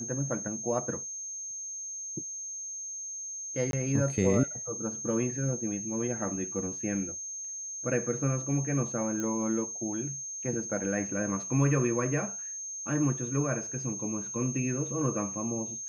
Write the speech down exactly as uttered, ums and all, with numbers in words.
me faltan cuatro. Que haya ido a Ok. todas las otras provincias, así mismo viajando y conociendo. Pero hay personas como que no saben lo, lo cool que es estar en la isla. Además, como yo vivo allá, hay muchos lugares que son como escondidos o no tan famosos.